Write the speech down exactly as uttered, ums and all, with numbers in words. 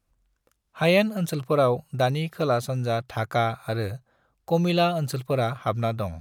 हायेन ओनसोलफोराव दानि खोला-सानजा ढाका आरो कोमिला ओनसोलफोरा हाबना दं।